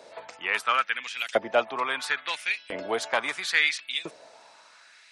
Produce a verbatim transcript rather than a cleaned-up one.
Y a esta hora tenemos en la capital turolense doce, en Huesca dieciséis y en...